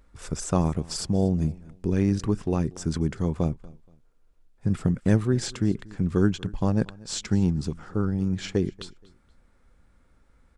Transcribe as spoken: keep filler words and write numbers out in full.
facade of Smolny blazed with lights as we drove up, and from every street converged upon it streams of hurrying shapes.